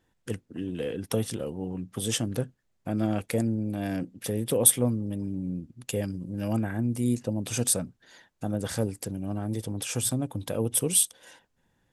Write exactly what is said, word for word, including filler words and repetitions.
التايتل او البوزيشن ده. انا كان آه، ابتديته اصلا من كام، من وانا عندي تمنتاشر سنة. انا دخلت من وانا عندي تمنتاشر سنة، كنت اوت سورس.